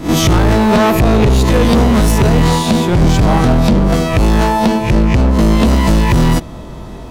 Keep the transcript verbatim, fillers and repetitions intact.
Scheinwerferlichter, junges Lächeln strahlt.